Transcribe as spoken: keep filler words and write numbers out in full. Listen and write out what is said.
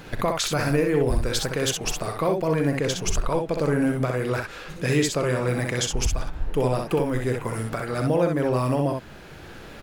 Kaksi vähän eriluonteista keskustaa, kaupallinen keskusta Kauppatorin ympärillä ja historiallinen keskusta tuolla Tuomiokirkon ympärillä. Molemmilla on oma